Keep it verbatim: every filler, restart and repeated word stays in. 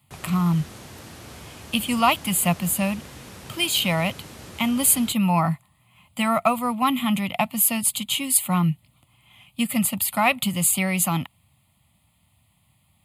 com. If you like this episode, please share it and listen to more. There are over one hundred episodes to choose from. You can subscribe to this series on